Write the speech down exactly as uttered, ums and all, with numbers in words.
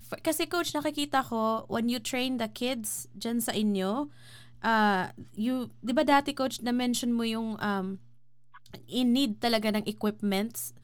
For, kasi coach, nakikita ko, when you train the kids dyan sa inyo, uh, you, di ba dati coach, na-mention mo yung um, in need talaga ng equipments